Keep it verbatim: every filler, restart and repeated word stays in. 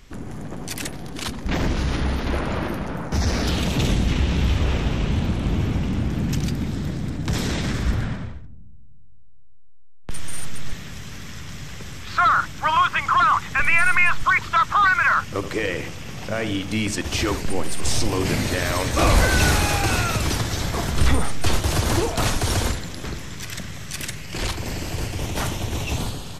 Okay, I E Ds at choke points will slow them down.